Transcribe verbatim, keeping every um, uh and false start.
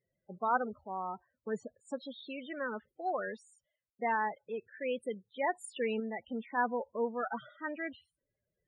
the bottom claw, with such a huge amount of force that it creates a jet stream that can travel over a hundred